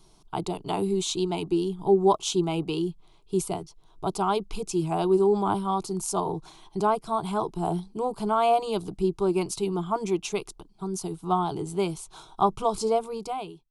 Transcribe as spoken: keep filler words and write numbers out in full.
"I don't know who she may be, or what she may be," he said, "but I pity her with all my heart and soul, and I can't help her, nor can I any of the people against whom a hundred tricks, but none so vile as this, are plotted every day."